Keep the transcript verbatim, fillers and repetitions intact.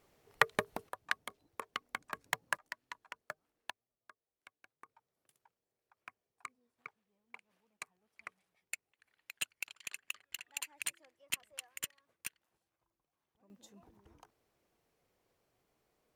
멈춤.